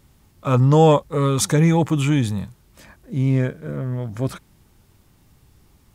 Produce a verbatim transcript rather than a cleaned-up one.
но э, скорее опыт жизни. И э, вот